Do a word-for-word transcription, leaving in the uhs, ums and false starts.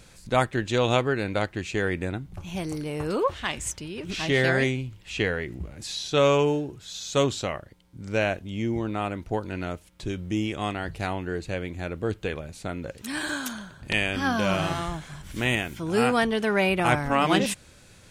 Doctor Jill Hubbard and Doctor Sherry Denham. Hello. Hi, Steve. Hi, Sherry. Sherry, so, so sorry that you were not important enough to be on our calendar as having had a birthday last Sunday. And, oh, uh, man. Flew I, under the radar. I promise.